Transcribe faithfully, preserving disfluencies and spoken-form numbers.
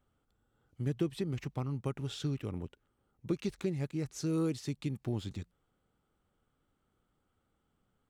مےٚ دوٚپ ز مےٚ چھ پنن بٹوٕ سۭتۍ اوٚنمت۔ بہٕ کتھ کٔنۍ ہؠکہٕ یتھ سٲرۍسٕے کِنۍ پونسہٕ دتھ؟